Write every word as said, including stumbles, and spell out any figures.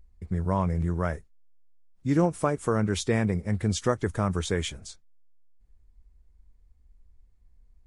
Make me wrong and you right. You don't fight for understanding and constructive conversations.